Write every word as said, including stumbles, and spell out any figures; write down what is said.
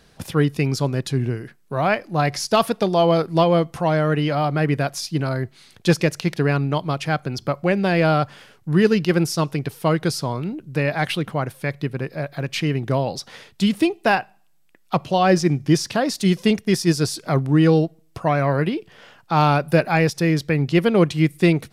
three things on their to-do, right? Like stuff at the lower lower priority, uh, maybe that's, you know, just gets kicked around and not much happens. But when they are really given something to focus on, they're actually quite effective at, at, at achieving goals. Do you think that applies in this case? Do you think this is a, a real priority uh, that A S D has been given? Or do you think